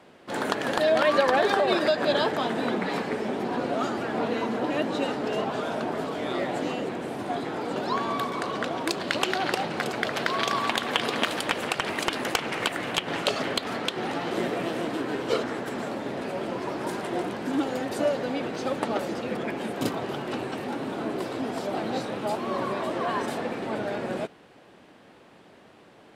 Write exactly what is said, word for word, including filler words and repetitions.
Mine's a rental. I already looked it up on him. Ketchup, no, that's it. Let me even choke on it, too. I missed the problem.